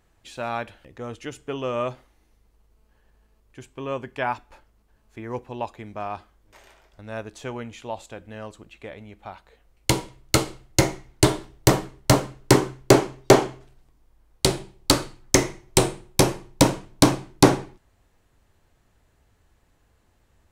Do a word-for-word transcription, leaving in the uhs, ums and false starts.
side. It goes just below, just below the gap for your upper locking bar, and they're the two inch lost head nails which you get in your pack.